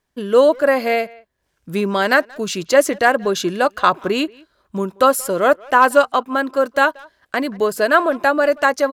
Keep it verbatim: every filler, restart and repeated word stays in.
लोक रे हे. विमानांत कुशीच्या सिटार बशिल्लो खापरी म्हूण तो सरळ ताजो अपमान करता आनी बसना म्हणटा मरे ताचे